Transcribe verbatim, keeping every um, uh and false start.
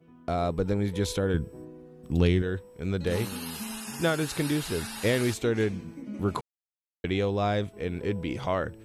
uh, but then we just started later in the day. Not as conducive, and we started recording video live, and it'd be hard.